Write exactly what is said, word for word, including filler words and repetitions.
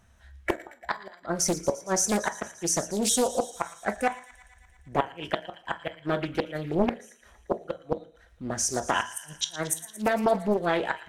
Kapag alam ang simptomas ng atake sa puso o heart attack, dahil kapag agad mabigyan ng lunas o gamot, mas mataas ang chance na mabuhay at